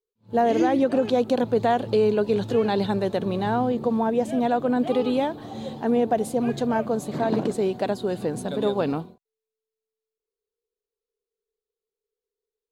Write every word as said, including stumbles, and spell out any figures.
La verdad, yo creo que hay que respetar eh, lo que los tribunales han determinado y como había señalado con anterioridad, a mí me parecía mucho más aconsejable que se dedicara a su defensa, pero bueno.